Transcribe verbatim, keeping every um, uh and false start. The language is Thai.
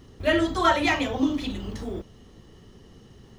แล้วรู้ตัวหรือยังเนี่ยว่ามึงผิดหรือมึงถูก